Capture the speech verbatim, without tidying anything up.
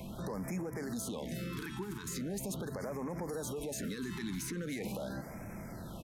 Tu antigua televisión. Recuerda, si no estás preparado no podrás ver la señal de televisión abierta.